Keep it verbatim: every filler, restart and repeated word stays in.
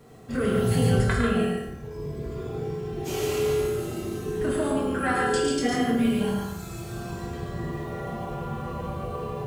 Green field clear. Performing gravity turn maneuver.